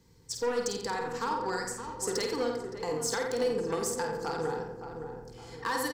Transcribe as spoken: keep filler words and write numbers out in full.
It's for a deep dive of how it works, so take a look and start getting the most out of Cloud Run. As